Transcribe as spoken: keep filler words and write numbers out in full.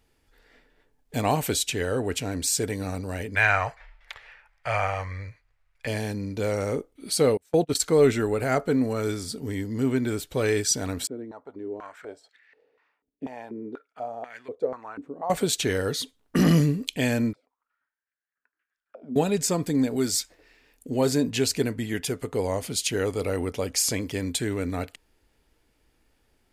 an office chair, which I'm sitting on right now. Um, and uh, so full disclosure, what happened was we move into this place and I'm setting up a new office. And uh, I looked online for office chairs and wanted something that was, wasn't just going to be your typical office chair that I would like sink into and not.